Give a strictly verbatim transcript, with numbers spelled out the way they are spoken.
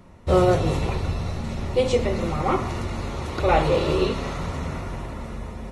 Uh, nu-ți plac. Deci e pentru mama, Claria ei.